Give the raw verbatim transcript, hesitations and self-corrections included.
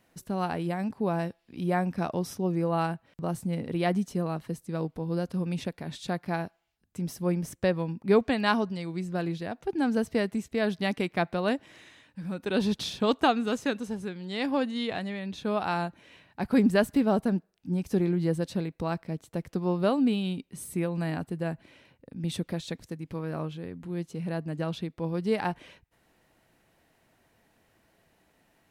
Dostala aj Janku a Janka oslovila vlastne riaditeľa festivalu Pohoda, toho Miša Kaščáka, tým svojím spevom. Ja úplne náhodne ju vyzvali, že a poď nám zaspievať, ty spievaš v nejakej kapele. Tak teda, že čo tam zaspievam, to sa sem nehodí a neviem čo. A ako im zaspieval, tam niektorí ľudia začali plakať. Tak to bolo veľmi silné a teda Mišo Kaščák vtedy povedal, že budete hrať na ďalšej Pohode a